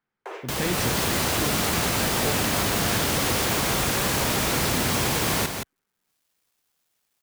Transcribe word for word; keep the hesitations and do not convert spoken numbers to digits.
The pages.